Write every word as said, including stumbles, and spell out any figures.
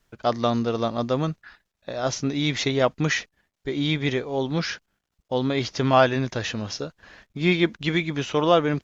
adlandırılan adamın e, aslında iyi bir şey yapmış ve iyi biri olmuş olma ihtimalini taşıması gibi gibi, gibi sorular benim